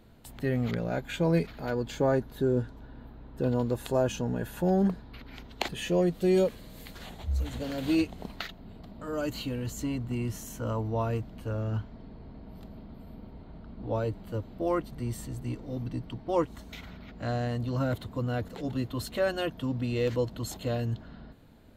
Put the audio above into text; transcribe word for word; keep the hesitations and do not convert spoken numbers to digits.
steering wheel. Actually, I will try to turn on the flash on my phone to show it to you. So it's gonna be right here. You see this uh, white uh, white uh, port. This is the O B D two port, and you'll have to connect O B D two scanner to be able to scan